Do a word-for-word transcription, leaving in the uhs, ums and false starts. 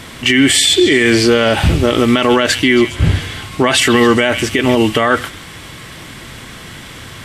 Juice is uh, the, the Metal Rescue rust remover bath is getting a little dark.